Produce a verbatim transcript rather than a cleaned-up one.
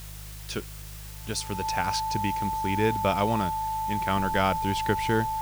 to just for the task to be completed, but I want to encounter God through Scripture.